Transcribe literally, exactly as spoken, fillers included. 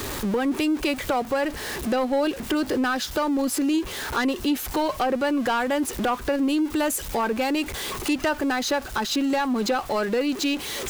bunting cake topper, the whole truth नाश्तो muesli आनी IFFCO urban gardens doctor नीम plus organic कीटकनाशक आशिल्ल्या म्हज्या ऑर्डरीची